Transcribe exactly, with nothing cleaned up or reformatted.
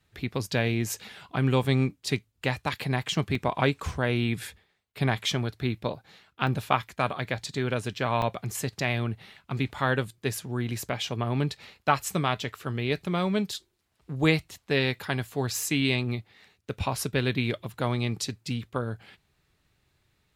people's days. I'm loving to get that connection with people. I crave connection with people, and the fact that I get to do it as a job and sit down and be part of this really special moment, that's the magic for me at the moment, with the kind of foreseeing the possibility of going into deeper